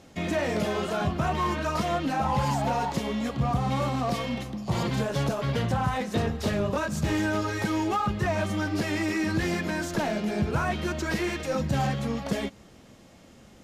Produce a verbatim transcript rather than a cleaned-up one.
Tales and bubblegum, now it's the junior prom. All dressed up in ties and tails, but still you won't dance with me. Leave me standing like a tree till time to take